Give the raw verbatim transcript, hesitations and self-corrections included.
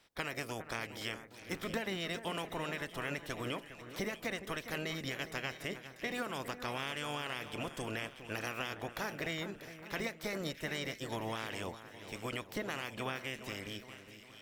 kana gethukangie itudarire ono koronere tore ne kegunyo kiria kere tore kaneiria gatagate iri ono thaka wario wa rangi mutune na gathango ka green karia kenyitereire iguru wario kigunyo kina rangi wa geteri